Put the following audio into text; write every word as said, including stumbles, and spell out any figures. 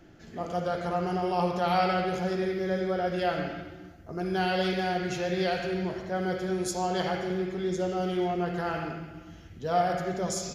لقد أكرمنا الله تعالى بخير الملل والأديان، ومن علينا بشريعة محكمة صالحة لكل زمان ومكان، جاءت